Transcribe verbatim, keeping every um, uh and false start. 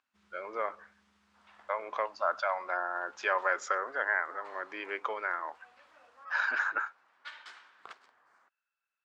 Đúng rồi. Không không sợ chồng là chiều về sớm chẳng hạn, xong rồi đi với cô nào.